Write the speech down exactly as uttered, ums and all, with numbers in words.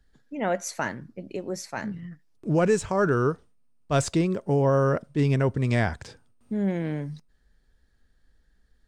you know, it's fun. It, it was fun. Yeah. What is harder, busking or being an opening act? Hmm.